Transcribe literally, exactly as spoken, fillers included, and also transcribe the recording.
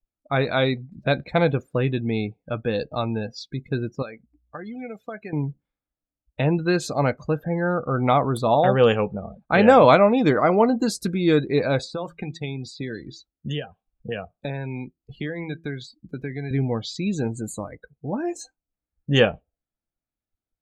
I, I that kind of deflated me a bit on this, because it's like, are you gonna fucking end this on a cliffhanger or not resolve? I really hope not. I yeah. know, I don't either. I wanted this to be a, a self-contained series. Yeah, yeah. And hearing that there's that they're gonna do more seasons, it's like, what? Yeah.